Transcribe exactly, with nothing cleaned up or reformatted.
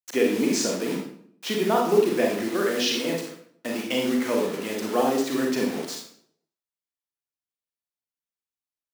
Getting me something, she did not look at Vancouver as she answered, and the angry color began to rise to her temples.